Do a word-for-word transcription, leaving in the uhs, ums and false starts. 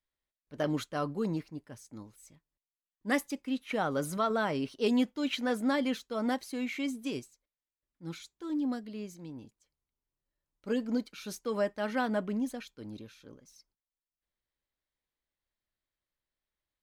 потому что огонь их не коснулся. Настя кричала, звала их, и они точно знали, что она все еще здесь. Но что они могли изменить? Прыгнуть с шестого этажа она бы ни за что не решилась.